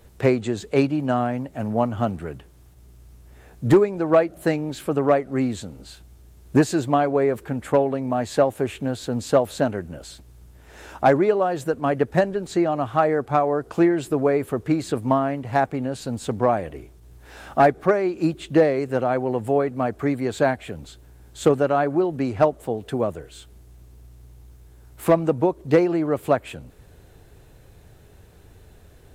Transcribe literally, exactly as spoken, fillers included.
pages eighty-nine and one hundred. Doing the right things for the right reasons. This is my way of controlling my selfishness and self-centeredness. I realize that my dependency on a higher power clears the way for peace of mind, happiness, and sobriety. I pray each day that I will avoid my previous actions, so that I will be helpful to others. From the book Daily Reflection.